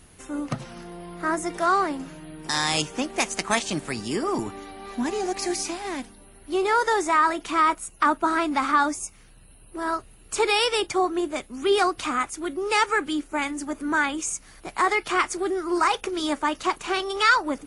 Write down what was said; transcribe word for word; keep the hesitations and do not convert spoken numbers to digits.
How's it going? I think that's the question for you. Why do you look so sad? You know those alley cats out behind the house? Well, today they told me that real cats would never be friends with mice, that other cats wouldn't like me if I kept hanging out with